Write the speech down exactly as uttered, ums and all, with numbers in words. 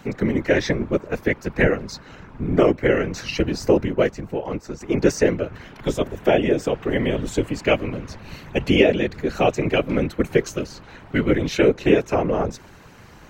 in communication with affected parents. No parents should still be waiting for answers in December because of the failures of Premier Lesufi's government. A D A-led Gauteng government would fix this. We would ensure clear timelines